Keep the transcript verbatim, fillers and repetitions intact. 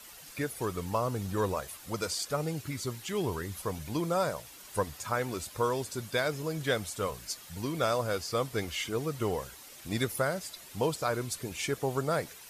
Gift for the mom in your life with a stunning piece of jewelry from Blue Nile. From timeless pearls to dazzling gemstones, Blue Nile has something she'll adore. Need it fast? Most items can ship overnight.